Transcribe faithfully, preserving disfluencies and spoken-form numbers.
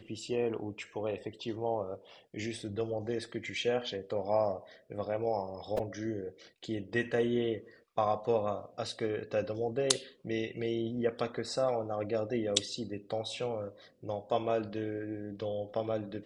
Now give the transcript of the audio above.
artificielle où tu pourrais effectivement euh, juste demander ce que tu cherches et tu auras vraiment un rendu euh, qui est détaillé par rapport à, à ce que tu as demandé. Mais, mais il n'y a pas que ça, on a regardé, il y a aussi des tensions euh, dans pas mal de, dans pas mal de